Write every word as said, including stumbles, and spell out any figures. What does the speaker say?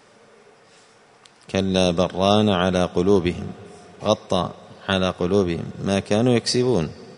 كلا بل ران على قلوبهم، غطى على قلوبهم ما كانوا يكسبون.